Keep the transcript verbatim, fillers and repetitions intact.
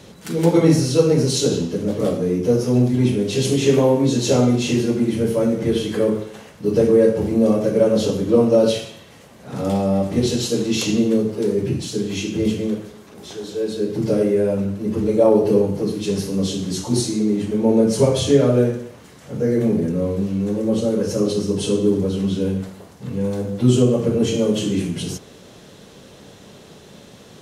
Nie mogę mieć żadnych zastrzeżeń tak naprawdę i to co mówiliśmy, cieszmy się małymi rzeczami, dzisiaj zrobiliśmy fajny pierwszy krok do tego, jak powinna ta gra nasza wyglądać, a pierwsze czterdzieści minut, czterdzieści pięć minut, myślę, że, że tutaj nie podlegało to, to zwycięstwo naszej dyskusji, mieliśmy moment słabszy, ale tak jak mówię, no, no nie można grać cały czas do przodu, uważam, że dużo na pewno się nauczyliśmy przez